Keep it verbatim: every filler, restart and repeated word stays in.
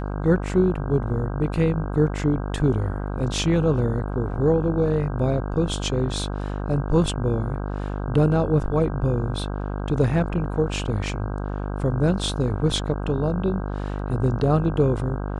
Gertrude Woodward became Gertrude Tudor, and she and Alaric were whirled away by a post-chaise and post-boy, done out with white bows, to the Hampton Court station. From thence they whisked up to London, and then down to Dover,